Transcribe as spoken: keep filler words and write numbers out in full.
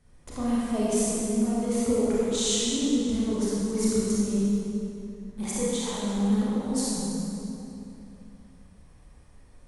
I faced by the thought which surely the devils have whispered to me, Mister Challoner also.